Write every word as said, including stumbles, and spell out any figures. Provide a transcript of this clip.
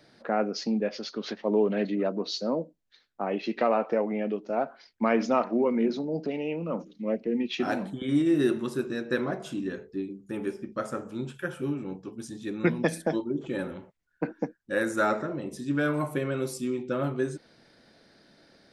casa, assim, dessas que você falou, né, de adoção, aí fica lá até alguém adotar, mas na rua mesmo não tem nenhum, não. Não é permitido, não. Aqui você tem até matilha. Tem, tem vezes que passa vinte cachorros juntos. Tô me sentindo no Discovery Channel. Exatamente. Se tiver uma fêmea no cio, então, às vezes